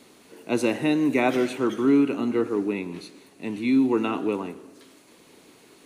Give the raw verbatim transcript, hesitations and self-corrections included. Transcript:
as a hen gathers her brood under her wings, and you were not willing.